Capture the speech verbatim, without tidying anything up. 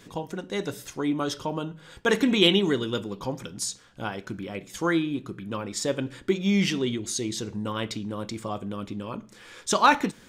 confident. They're the three most common, but it can be any really level of confidence. Uh, it could be eighty-three, it could be ninety-seven, but usually you'll see sort of ninety, ninety-five, and ninety-nine. So I could